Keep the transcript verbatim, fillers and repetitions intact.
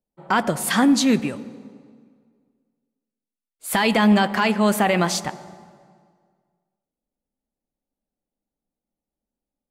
あとさんじゅうびょう。祭壇が解放されました。